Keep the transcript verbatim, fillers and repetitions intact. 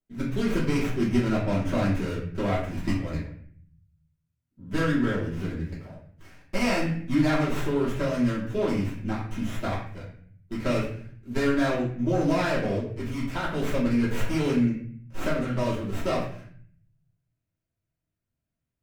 the police have basically given up on trying to go after these people anyway. Very rarely does anything call. And you now have stores telling their employees not to stock them because they're now more liable if you tackle somebody that's stealing seven hundred dollars worth of stuff.